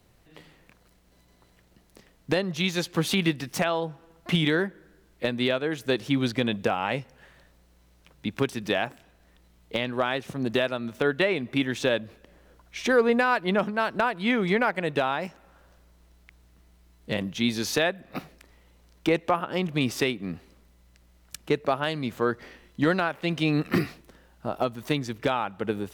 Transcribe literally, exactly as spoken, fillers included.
Then Jesus proceeded to tell Peter and the others that he was going to die, be put to death, and rise from the dead on the third day. And Peter said, surely not, you know, not, not you, you're not going to die. And Jesus said, get behind me, Satan. Get behind me, for you're not thinking of the things of God, but of the